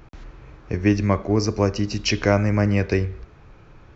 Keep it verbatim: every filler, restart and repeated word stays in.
ведьмаку заплатите чеканной монетой